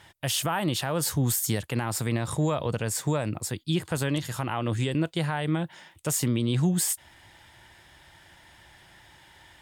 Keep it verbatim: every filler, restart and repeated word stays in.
Ein Schwein ist auch ein Haustier, genauso wie eine Kuh oder ein Huhn. Also ich persönlich, ich habe auch noch Hühner zu Hause. Das sind meine Haustiere.